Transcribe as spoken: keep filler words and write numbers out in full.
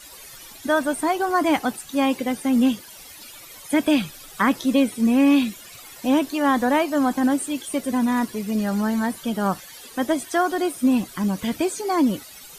どうぞ最後までお付き合いくださいね。さて、秋ですね。秋はドライブも楽しい季節だなというふうに思いますけど、私ちょうどですね、あの、蓼科に